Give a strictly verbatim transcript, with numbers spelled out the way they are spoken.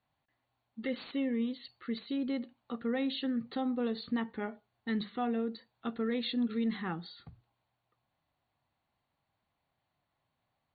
This series preceded "Operation Tumble-a-Snapper" and followed "Operation Greenhouse".